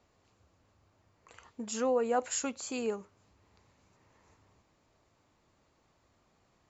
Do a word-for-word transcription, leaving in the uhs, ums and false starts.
джой я пошутил